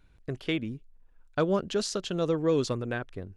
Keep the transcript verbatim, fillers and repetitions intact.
And Katie, I want just such another rose on the napkin.